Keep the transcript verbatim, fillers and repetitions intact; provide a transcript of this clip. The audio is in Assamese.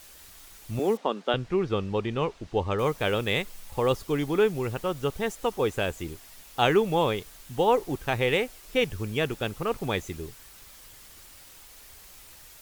মোৰ সন্তানটোৰ জন্মদিনৰ উপহাৰৰ কাৰণে খৰচ কৰিবলৈ মোৰ হাতত যথেষ্ট পইচা আছিল আৰু মই বৰ উৎসাহেৰে সেই ধুনীয়া দোকানখনত সোমাইছিলোঁ।